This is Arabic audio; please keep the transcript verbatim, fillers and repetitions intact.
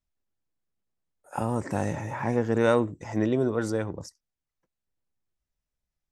اه، ده يعني حاجة غريبة أوي، احنا ليه ما نبقاش زيهم أصلا؟